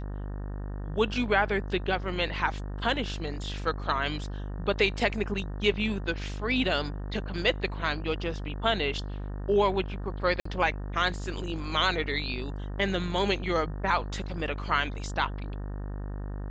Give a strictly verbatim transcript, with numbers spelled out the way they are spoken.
Would you rather the government have punishments for crimes, but they technically give you the freedom to commit the crime, you'll just be punished? Or would you prefer them to like constantly monitor you, and the moment you're about to commit a crime, they stop you?